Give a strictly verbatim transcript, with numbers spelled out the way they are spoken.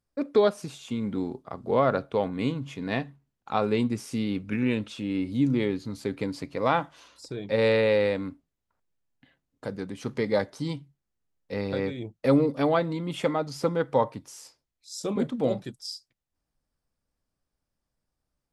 Eu tô assistindo agora, atualmente, né? Além desse Brilliant Healers, não sei o que, não sei o que lá. Sei. É... Cadê? Deixa eu pegar aqui. Pega É, aí. é um, é um anime chamado Summer Pockets. Summer Muito bom. Pockets.